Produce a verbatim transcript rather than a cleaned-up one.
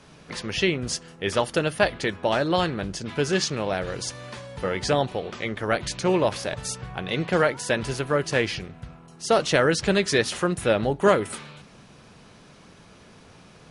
machines is often affected by alignment and positional errors, for example, incorrect tool offsets and incorrect centers of rotation. Such errors can exist from thermal growth,